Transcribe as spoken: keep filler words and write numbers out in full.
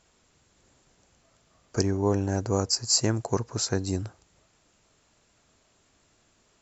привольная двадцать семь корпус один